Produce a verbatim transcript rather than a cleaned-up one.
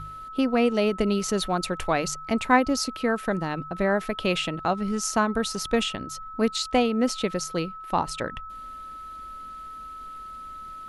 He waylaid the nieces once or twice and tried to secure from them a verification of his somber suspicions, which they mischievously fostered.